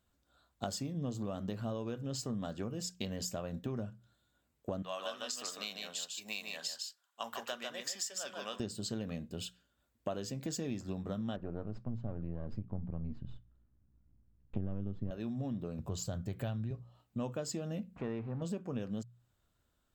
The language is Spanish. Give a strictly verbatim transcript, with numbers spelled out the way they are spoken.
Así nos lo han dejado ver nuestros mayores en esta aventura. Cuando hablan nuestros niños y niñas, aunque también existen algunos de estos elementos, parecen que se vislumbran mayores responsabilidades y compromisos. Que la velocidad de un mundo en constante cambio no ocasione que dejemos de ponernos